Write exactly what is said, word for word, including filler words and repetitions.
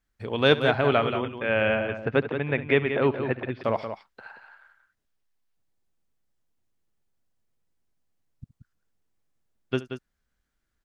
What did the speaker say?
والله يا ابني هحاول اعمله. وانت استفدت منك جامد قوي في الحته دي بصراحه. بس